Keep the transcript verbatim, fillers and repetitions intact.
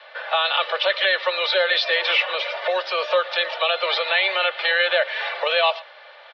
And, and particularly from those early stages, from the fourth to the thirteenth minute, there was a nine-minute period there where they off.